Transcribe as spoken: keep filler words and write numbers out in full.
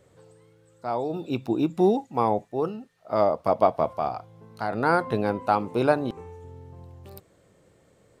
kaum ibu-ibu maupun bapak-bapak, uh, karena dengan tampilan